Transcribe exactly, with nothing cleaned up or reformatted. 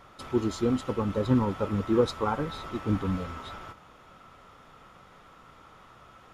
Disposicions que plantegen alternatives clares i contundents.